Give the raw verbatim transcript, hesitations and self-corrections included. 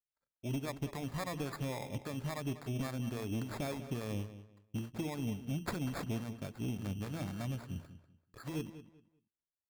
우리가 보통 산업에서 어떤 산업이 부흥하는데 인사이드의 일정이 이천이십오 년까지 몇 년 안 남았습니다. 그게